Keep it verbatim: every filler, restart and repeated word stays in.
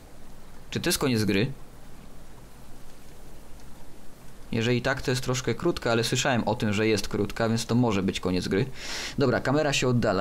Czy to jest koniec gry? Jeżeli tak, to jest troszkę krótka, ale słyszałem o tym, że jest krótka, więc to może być koniec gry. Dobra, kamera się oddala.